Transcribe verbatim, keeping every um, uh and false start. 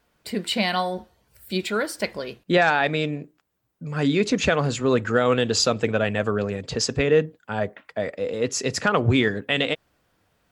YouTube channel futuristically? Yeah, I mean, my YouTube channel has really grown into something that I never really anticipated. I, I it's it's kind of weird, and it,